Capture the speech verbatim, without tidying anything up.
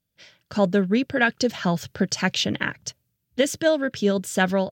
called the Reproductive Health Protection Act. This bill repealed several